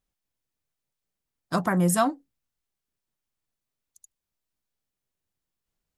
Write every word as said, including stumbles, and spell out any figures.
É o parmesão?